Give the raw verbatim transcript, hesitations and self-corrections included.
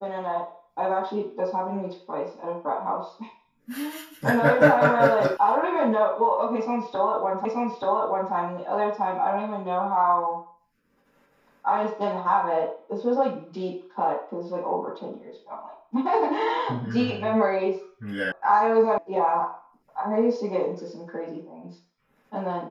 and I I've actually that's happened to me twice at a frat house. Another time where like I don't even know. Well, okay, someone stole it one time, and the other time I don't even know how. I just didn't have it. This was like deep cut because it's like over ten years ago. I'm like deep memories. Yeah. I was like, yeah, I used to get into some crazy things, and then